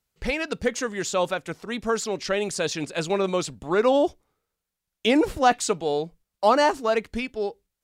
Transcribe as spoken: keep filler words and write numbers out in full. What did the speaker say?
painted the picture of yourself after three personal training sessions as one of the most brittle, inflexible, unathletic people